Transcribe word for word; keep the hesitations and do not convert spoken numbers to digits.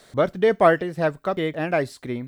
Birthday parties have cupcake and ice cream.